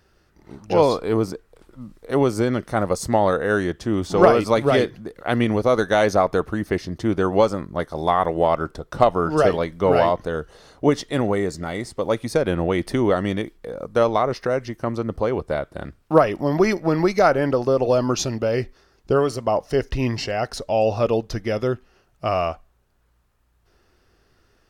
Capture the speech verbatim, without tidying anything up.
Just, well, it was it was in a kind of a smaller area too, so right, it was like right. it, I mean, with other guys out there pre-fishing too, there wasn't like a lot of water to cover right, to like go right. out there, which in a way is nice, but like you said, in a way too, I mean, it, there, a lot of strategy comes into play with that. Then right when we when we got into Little Emerson Bay, there was about fifteen shacks all huddled together. Uh,